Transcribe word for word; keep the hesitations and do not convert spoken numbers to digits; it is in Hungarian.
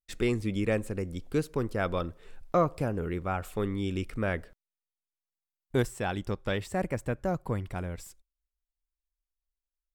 és pénzügyi rendszer egyik központjában, a Canary Wharfon nyílik meg. Összeállította és szerkesztette a Coin Colors.